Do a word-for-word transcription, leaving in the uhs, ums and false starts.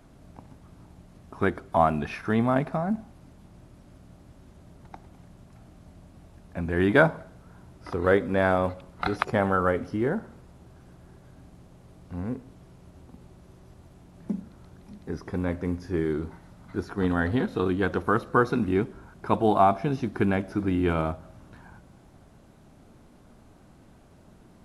click on the stream icon, and there you go. So right now, this camera right here right, is connecting to the screen right here. So you have the first person view. Couple options. You connect to the uh,